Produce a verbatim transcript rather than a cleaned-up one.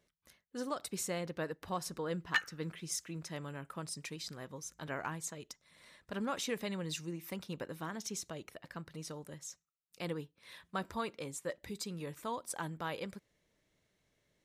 There's a lot to be said about the possible impact of increased screen time on our concentration levels and our eyesight, but I'm not sure if anyone is really thinking about the vanity spike that accompanies all this. Anyway, my point is that putting your thoughts and by implication